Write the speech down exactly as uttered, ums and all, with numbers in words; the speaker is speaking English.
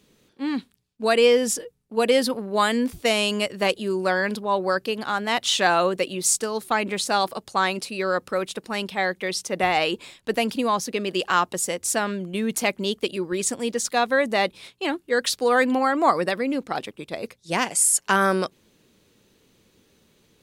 Mm. What is what is one thing that you learned while working on that show that you still find yourself applying to your approach to playing characters today? But then can you also give me the opposite, some new technique that you recently discovered that, you know, you're exploring more and more with every new project you take? Yes. Um